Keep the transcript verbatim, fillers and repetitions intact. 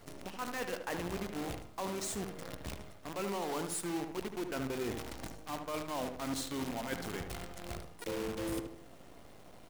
Mohamed Ali Modibo Aunisu Ambalma Wansu Modibo Dambele Ambalma Ansu Mohamed Touré